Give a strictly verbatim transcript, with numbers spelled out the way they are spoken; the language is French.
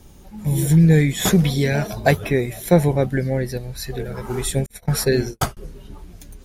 Vouneuil-sous-Biard accueille favorablement les avancées de la Révolution française.